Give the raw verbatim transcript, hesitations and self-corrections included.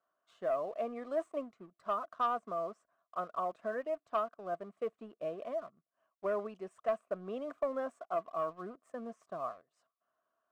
show, and you're listening to Talk Cosmos on Alternative Talk eleven fifty A M, where we discuss the meaningfulness of our roots in the stars.